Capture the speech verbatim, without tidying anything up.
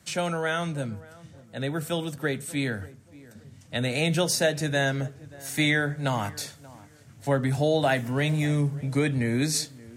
shone around them, and they were filled with great fear. And the angel said to them, "Fear not, for behold, I bring you good news